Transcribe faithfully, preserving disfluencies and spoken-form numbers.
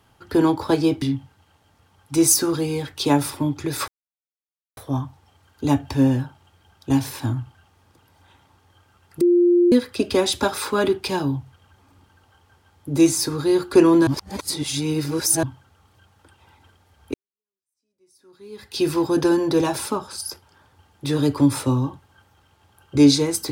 que l'on croyait plus, des sourires qui affrontent le froid, la peur, la faim, des sourires qui cachent parfois le chaos, des sourires que l'on a sujet vos seins, et des sourires qui vous redonnent de la force, du réconfort, des gestes